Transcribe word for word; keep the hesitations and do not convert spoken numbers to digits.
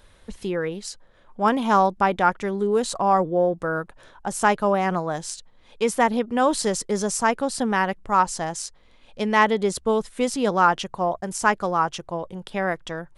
theories, one held by Doctor Louis R. Wolberg, a psychoanalyst, is that hypnosis is a psychosomatic process in that it is both physiological and psychological in character.